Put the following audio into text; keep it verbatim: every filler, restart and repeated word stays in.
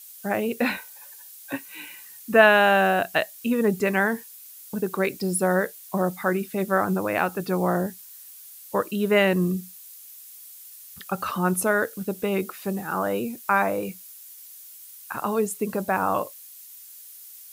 right? the uh, even a dinner with a great dessert or a party favor on the way out the door, or even a concert with a big finale. I, I always think about